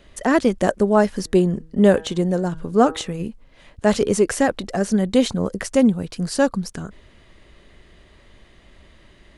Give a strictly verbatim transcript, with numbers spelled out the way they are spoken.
It's added that the wife has been nurtured in the lap of luxury, that it is accepted as an additional extenuating circumstance.